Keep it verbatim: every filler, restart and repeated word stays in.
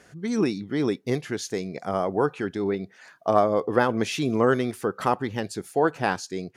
Really, really interesting uh, work you're doing uh, around machine learning for comprehensive forecasting.